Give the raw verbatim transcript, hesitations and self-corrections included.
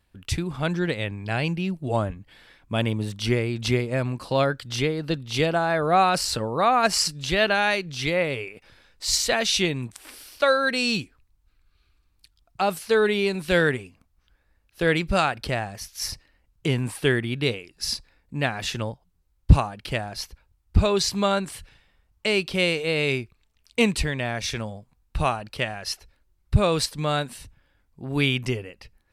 two hundred ninety-one. My name is J J M Clark, J the Jedi Ross, Ross Jedi J. Session thirty of thirty and thirty. thirty podcasts in thirty days. National Podcast Post Month, a k a. International Podcast Post Month. We did it.